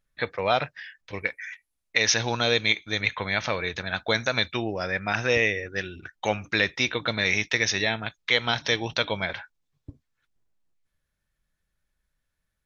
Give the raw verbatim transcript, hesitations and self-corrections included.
que probar, porque esa es una de, mi- de mis comidas favoritas. Mira, cuéntame tú, además de, del completico que me dijiste que se llama, ¿qué más te gusta comer?